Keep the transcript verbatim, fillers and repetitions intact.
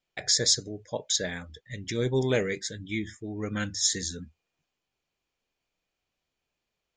accessible pop sound, enjoyable lyrics and youthful romanticism.